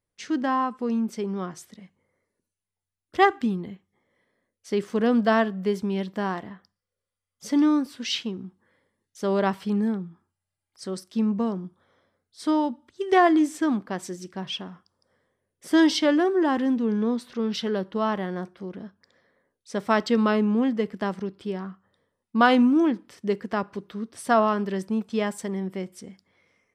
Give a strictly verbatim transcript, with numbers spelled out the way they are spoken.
ciuda voinței noastre. Prea bine, să-i furăm dar dezmierdarea, să ne o însușim, să o rafinăm, să o schimbăm, să o idealizăm, ca să zic așa, să înșelăm la rândul nostru înșelătoarea natură, să facem mai mult decât a vrut ea, mai mult decât a putut sau a îndrăznit ea să ne învețe,